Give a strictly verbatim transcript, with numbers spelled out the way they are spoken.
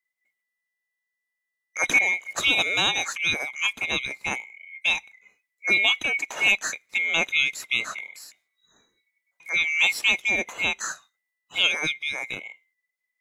To the manosphere economic net, we look at the text in meteorite species. The ice meteor text here would be again.